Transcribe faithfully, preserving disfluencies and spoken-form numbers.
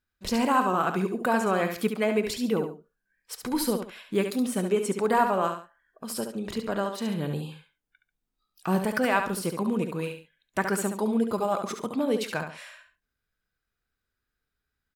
Přehrávala, abych ukázala, jak vtipné mi přijdou. Způsob, jakým jsem věci podávala, ostatním připadal přehnaný. Ale takhle já prostě komunikuji. Takhle jsem komunikovala už od malička.